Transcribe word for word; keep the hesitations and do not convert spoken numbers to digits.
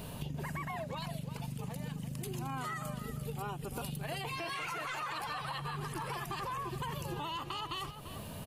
Ah, tetap.